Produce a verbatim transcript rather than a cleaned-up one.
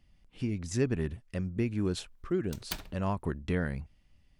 He exhibited ambiguous prudence and awkward daring.